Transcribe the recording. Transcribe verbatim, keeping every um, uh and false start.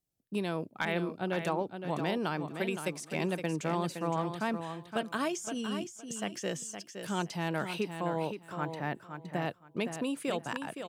you know, I am an adult an woman. I'm woman. pretty thick-skinned. I've been a journalist for a long time. Long time. But I see, but I see sexist, sexist content or hateful, or hateful content, content that makes that me feel makes bad. Me feel